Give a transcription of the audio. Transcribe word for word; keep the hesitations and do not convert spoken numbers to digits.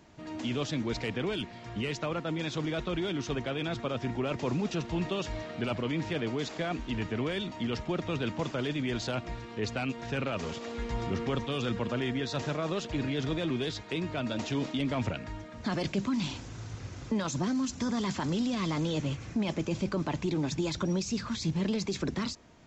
y dos en Huesca y Teruel. Y a esta hora también es obligatorio el uso de cadenas para circular por muchos puntos de la provincia de Huesca y de Teruel, y los puertos del Portalet y Bielsa están cerrados. Los puertos del Portalet y Bielsa cerrados y riesgo de aludes en Candanchú y en Canfrán. A ver qué pone. Nos vamos toda la familia a la nieve. Me apetece compartir unos días con mis hijos y verles disfrutar.